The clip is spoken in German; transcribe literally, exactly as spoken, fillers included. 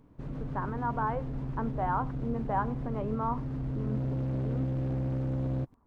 Zusammenarbeit am Berg. In den Bergen ist man ja immer im Team.